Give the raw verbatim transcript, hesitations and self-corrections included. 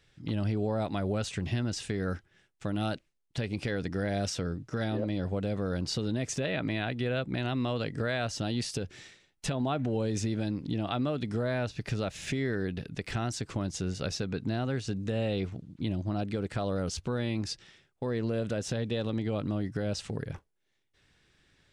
you know, he wore out my Western Hemisphere for not taking care of the grass or ground yep. me or whatever. And so the next day, I mean, I get up, man, I mow that grass. And I used to tell my boys even, you know, I mowed the grass because I feared the consequences. I said, but now there's a day, you know, when I'd go to Colorado Springs where he lived, I'd say, hey, Dad, let me go out and mow your grass for you.